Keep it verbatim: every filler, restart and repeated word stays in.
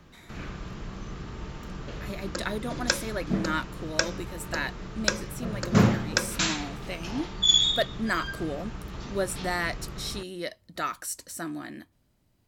I, I, I don't want to say, like, not cool, because that makes it seem like a very small thing, but not cool, was that she doxed someone